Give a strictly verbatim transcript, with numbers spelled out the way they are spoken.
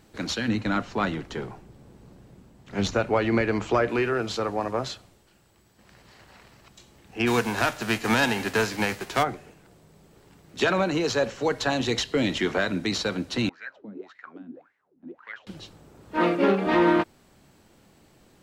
Concerned, he can outfly you two. Is that why you made him flight leader instead of one of us? He wouldn't have to be commanding to designate the target. Gentlemen, he has had four times the experience you've had in B seventeen. That's why he's commanding. Any questions?